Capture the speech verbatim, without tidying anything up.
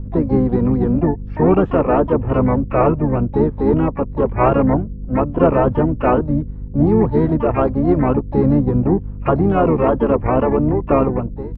ತೆಗೆಯುವೆನು ಎಂದು ಷೋಡಶ ರಾಜಭರಮಂ ತಾಳ್ದುವಂತೆ ಸೇನಾಪತ್ಯ ಭಾರಮಂ ಮದ್ರ ರಾಜಂ ತಾಳ್ದಿ ನೀವು ಹೇಳಿದ ಹಾಗೆಯೇ ಮಾಡುತ್ತೇನೆ ಎಂದು ಹದಿನಾರು ರಾಜರ ಭಾರವನ್ನೂ ತಾಳುವಂತೆ